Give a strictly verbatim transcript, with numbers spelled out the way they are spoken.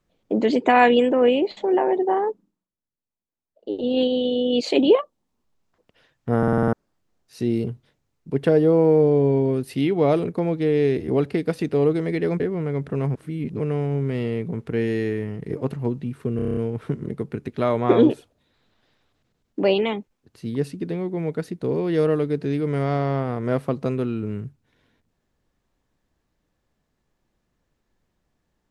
Entonces estaba viendo eso, la verdad. ¿Y sería? Ah, sí. Pucha, yo sí, igual, como que, igual que casi todo lo que me quería comprar, pues me compré unos audífonos, me compré eh, otros audífonos, me compré teclado, mouse. Buena. Sí, así que tengo como casi todo y ahora lo que te digo me va, me va faltando el,